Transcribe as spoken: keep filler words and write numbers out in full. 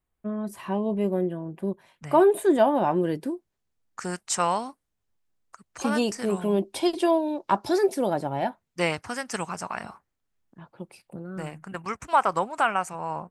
아, 사오백 원 정도? 네. 건수죠, 아무래도? 그쵸. 그 그게, 그, 퍼센트로, 그러면 최종, 아, 퍼센트로 가져가요? 네, 퍼센트로 가져가요. 아, 네. 그렇겠구나. 근데 물품마다 너무 달라서